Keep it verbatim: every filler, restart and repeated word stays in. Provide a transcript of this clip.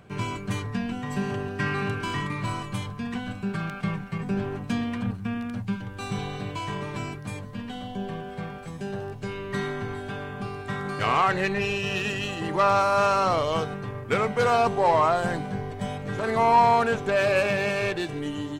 On his knee was a little bit of boy sitting on his daddy's knee.